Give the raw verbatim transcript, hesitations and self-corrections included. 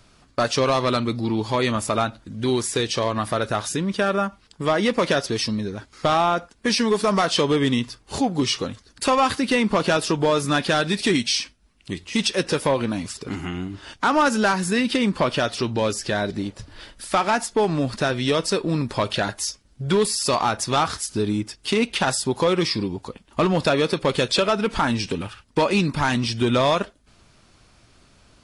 بچه‌ها رو اولا به گروه‌های مثلا دو سه چهار نفره تقسیم می‌کردم و یه پاکت بهشون میدادم. بعد بهشون میگفتم بچه‌ها ببینید، خوب گوش کنید. تا وقتی که این پاکت رو باز نکردید که هیچ هیچ, هیچ اتفاقی نیفتاد. اما از لحظه‌ای که این پاکت رو باز کردید، فقط با محتویات اون پاکت دو ساعت وقت دارید که یک کسب و کاری رو شروع بکنید. حالا محتویات پاکت چقدر؟ پنج دلار. با این پنج دلار